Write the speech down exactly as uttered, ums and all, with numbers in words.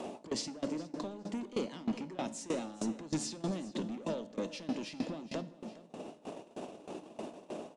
questi dati raccolti e anche grazie al posizionamento di oltre centocinquanta